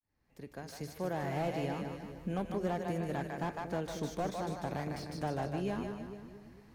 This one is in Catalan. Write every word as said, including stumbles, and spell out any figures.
Si fora aèria, no podrà tindre cap dels suports en terrenys de la via